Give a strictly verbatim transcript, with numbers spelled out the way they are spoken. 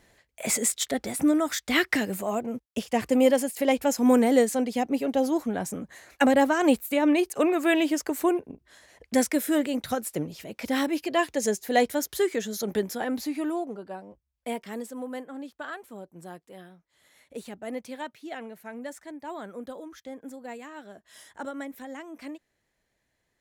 Es ist stattdessen nur noch stärker geworden. Ich dachte mir, das ist vielleicht was Hormonelles und ich habe mich untersuchen lassen. Aber da war nichts, die haben nichts Ungewöhnliches gefunden. Das Gefühl ging trotzdem nicht weg. Da habe ich gedacht, es ist vielleicht was Psychisches und bin zu einem Psychologen gegangen. Er kann es im Moment noch nicht beantworten, sagt er. Ich habe eine Therapie angefangen, das kann dauern, unter Umständen sogar Jahre. Aber mein Verlangen kann nicht...